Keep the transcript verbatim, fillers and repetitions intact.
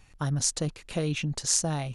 I must take occasion to say